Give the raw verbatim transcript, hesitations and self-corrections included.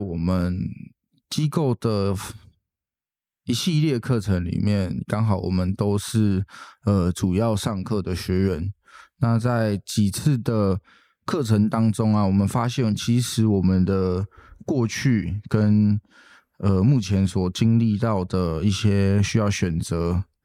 我们机构的一系列课程里面，刚好我们都是呃主要上课的学员。那在几次的课程当中啊，我们发现其实我们的过去跟呃目前所经历到的一些需要选择